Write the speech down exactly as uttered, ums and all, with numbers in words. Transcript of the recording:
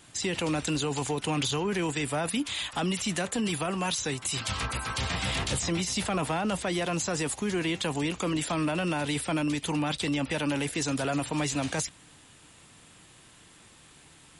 Sehatra ao anatin'izao vaovao atoandro izao ireo vehivavy amin'ity datin'ny valo marsa ity. Tsy misy fanavahana fa hiarany sazy avokoa ireo rehetra voaheloko amin'ny fananana rehefa nanome toromarika ny ampiarana ilay fehezan-dalàna famaizina mikasika